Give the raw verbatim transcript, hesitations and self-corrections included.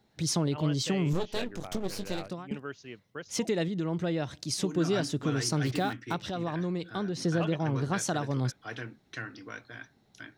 remplissant les conditions, votez pour tout le cycle électoral. C'était l'avis de l'employeur qui s'opposait à ce que le syndicat, après avoir nommé un de ses adhérents grâce à la renonce,